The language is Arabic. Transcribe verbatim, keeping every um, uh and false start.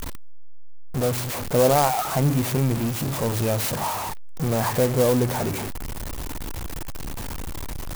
بس طب انا عندي فيلم ليكي فظيع الصراحه، محتاج اقول لك عليه.